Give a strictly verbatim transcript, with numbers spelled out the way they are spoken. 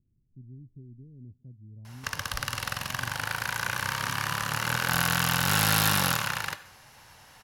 Suggerisce idee e messaggi ironici.